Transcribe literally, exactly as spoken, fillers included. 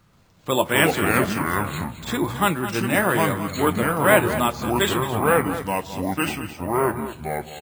Philip answered him, Two hundred denarii worth of bread is not sufficient for him.